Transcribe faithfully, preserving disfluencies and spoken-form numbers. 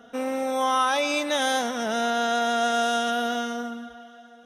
عينا